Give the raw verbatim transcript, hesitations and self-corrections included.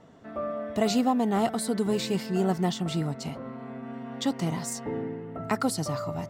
Prežívame najosudovejšie chvíle v našom živote. Čo teraz? Ako sa zachovať?